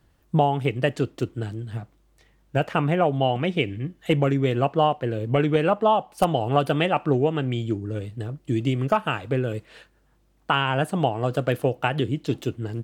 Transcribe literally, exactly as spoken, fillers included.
มองเห็นแต่จุดจุดนั้นครับแล้วทำให้เรามองไม่เห็นไอ้บริเวณรอบๆไปเลยบริเวณรอบๆสมองเราจะไม่รับรู้ว่ามันมีอยู่เลยนะครับอยู่ดีมันก็หายไปเลยตาและสมองเราจะไปโฟกัสอยู่ที่จุดจุดนั้น